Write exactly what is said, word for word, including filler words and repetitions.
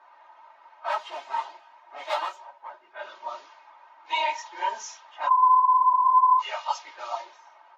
Actually, McDonald's for development, they experience child they are hospitalized.